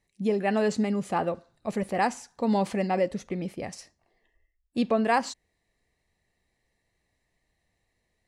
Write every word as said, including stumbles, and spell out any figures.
y el grano desmenuzado ofrecerás como ofrenda de tus primicias. Y pondrás